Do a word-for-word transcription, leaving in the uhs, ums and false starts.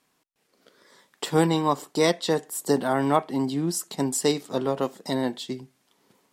Turning off gadgets that are not in use can save a lot of energy.